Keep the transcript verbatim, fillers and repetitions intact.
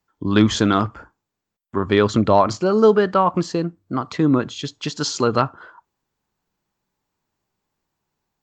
loosen up, reveal some darkness. A little bit of darkness in, not too much, just, just a slither.